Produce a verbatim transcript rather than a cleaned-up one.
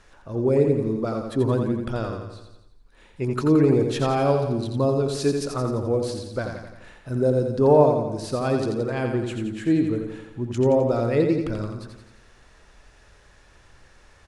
a weight of about two hundred pounds, including a child whose mother sits on the horse's back, and that a dog the size of an average retriever would draw about eighty pounds,